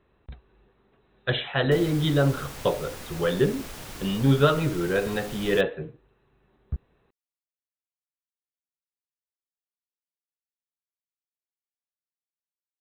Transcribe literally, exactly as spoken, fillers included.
Acḥal ayagi la nxeṭṭeb s wallen, nnuda idurar n at yiraten.